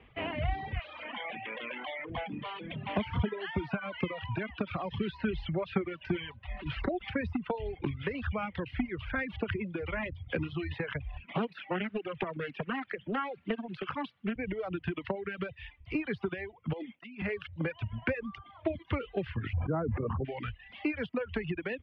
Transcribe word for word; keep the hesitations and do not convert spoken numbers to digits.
Afgelopen zaterdag dertig augustus was er het uh, Volksfestival Leegwater vierhonderdvijftig in de Rijn. En dan zul je zeggen, Hans, waar hebben we dat nou mee te maken? Nou, met onze gast die we nu aan de telefoon hebben, Iris de Leeuw, want die heeft met band Pompen of Verzuipen gewonnen. Iris, leuk dat je er bent.